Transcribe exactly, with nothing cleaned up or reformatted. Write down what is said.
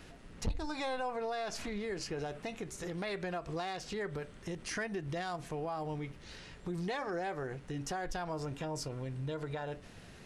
Take a look at it over the last few years, because I think it's it may have been up last year, but it trended down for a while. When we we've never ever the entire time I was on council, we never got it